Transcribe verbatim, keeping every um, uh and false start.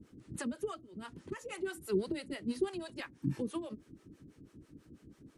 怎么做主呢？他现在就死无对证。你说你有讲，我说我